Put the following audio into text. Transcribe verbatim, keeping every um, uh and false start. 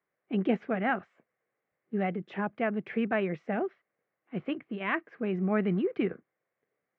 And guess what else? You had to chop down the tree by yourself? I think the axe weighs more than you do.